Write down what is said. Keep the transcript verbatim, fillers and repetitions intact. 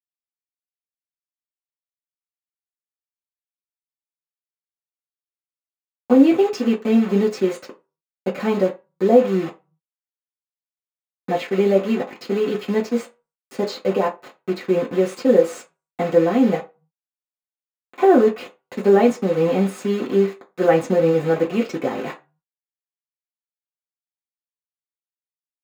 When you think T V thing, you noticed a kind of leggy, not really leggy, but actually if you notice such a gap between your stylus and the line, have a look to the line smoothing and see if the line smoothing is not the guilty guy.